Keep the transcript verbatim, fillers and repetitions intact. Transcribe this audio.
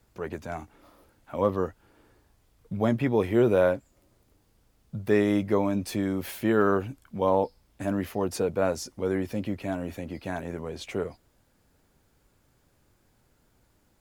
break it down. However, when people hear that, they go into fear. Well, Henry Ford said it best, whether you think you can or you think you can't, either way is true.